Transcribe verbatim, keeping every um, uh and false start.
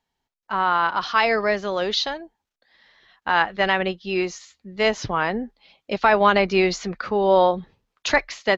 uh, a higher resolution, uh, then I'm going to use this one. If I want to do some cool tricks that